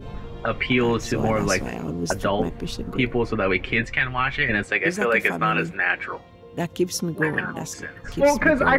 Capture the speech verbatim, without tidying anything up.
appeal to more of like adult people, so that way kids can watch it, and it's like I feel like it's not as natural. That keeps me going. That's keeps well, because I